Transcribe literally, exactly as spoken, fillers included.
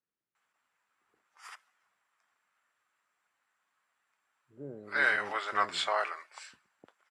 There was another silence.